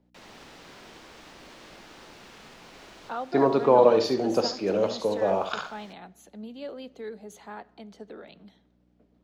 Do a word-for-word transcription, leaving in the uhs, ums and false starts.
Dim ond y gorau sydd yn dysgu yn yr ysgol fach. Finance immediately threw his hat into the ring.